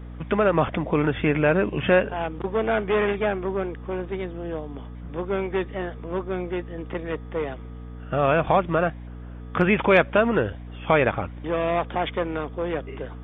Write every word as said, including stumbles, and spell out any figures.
Muhtemelen mahkum kılınış yerleri o'sha bugun ham berilgan, bugun ko'rdingiz bu yo'qmi? Bugungi bugungi internetda ham. Ha, hozir mana qizingiz qo'yapti buni, Shoiraxon. Yo'q, Toshkentdan qo'yapti.